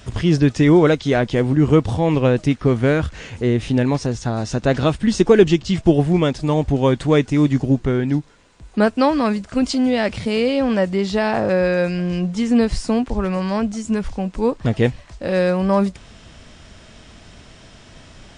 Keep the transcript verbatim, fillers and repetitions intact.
Prise de Théo, voilà, qui a qui a voulu reprendre tes covers et finalement ça ça, ça t'aggrave plus. C'est quoi l'objectif pour vous maintenant, pour toi et Théo du groupe euh, Nous? Maintenant, on a envie de continuer à créer. On a déjà euh, dix-neuf sons pour le moment, dix-neuf compos. Ok. Euh, on a envie de